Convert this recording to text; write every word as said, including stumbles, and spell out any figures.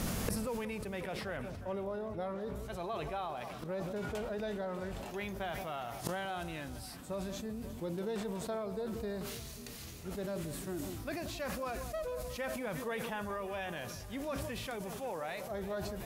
This is all we need to make our shrimp. Olive oil, garlic. That's a lot of garlic. Red pepper, I like garlic. Green pepper, red onions. Sausage. When the vegetables are al dente, you can add the shrimp. Look at Chef work. Chef, you have great camera awareness. You watched this show before, right? I watched it